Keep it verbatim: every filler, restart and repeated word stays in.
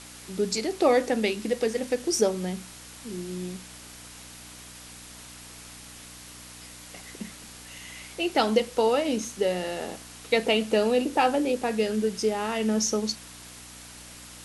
do diretor também, que depois ele foi cuzão, né? E... Então, depois da... Porque até então ele tava ali pagando de, ai, nós somos